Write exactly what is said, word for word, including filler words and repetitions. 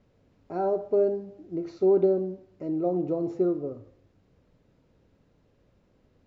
Alpen Nixoderm and Long John Silver